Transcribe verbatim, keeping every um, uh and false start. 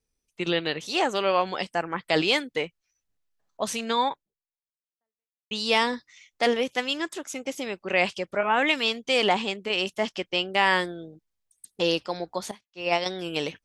la energía, solo vamos a estar más caliente. O si no, día, tal vez también otra opción que se me ocurre es que probablemente la gente estas que tengan eh, como cosas que hagan en el